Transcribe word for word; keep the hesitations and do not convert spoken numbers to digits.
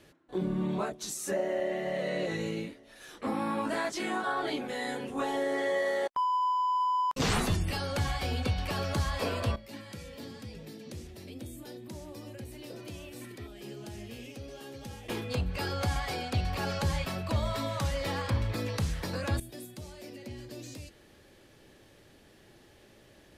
Mm, what you say? Mm, that you only meant well. Николай, Николай, Николай, я не смогу разлюбить твой лали-ла-ла. Николай, Николай, Коля, просто спой для души.